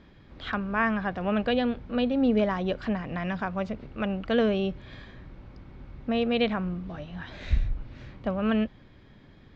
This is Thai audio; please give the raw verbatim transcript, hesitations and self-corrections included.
ทำบ้างค่ะแต่ว่ามันก็ยังไม่ได้มีเวลาเยอะขนาดนั้นนะคะเพราะมันก็เลยไม่ไม่ได้ทำบ่อยค่ะแต่ว่ามัน